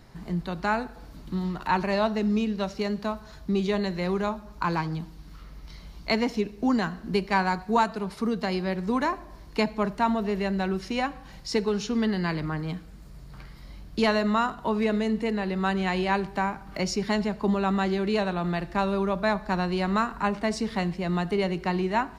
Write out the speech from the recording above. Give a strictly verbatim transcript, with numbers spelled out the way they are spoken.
En total, alrededor de mil doscientos millones de euros al año. Es decir, una de cada cuatro frutas y verduras que exportamos desde Andalucía se consumen en Alemania. Y además, obviamente, en Alemania hay altas exigencias, como la mayoría de los mercados europeos, cada día más, altas exigencias en materia de calidad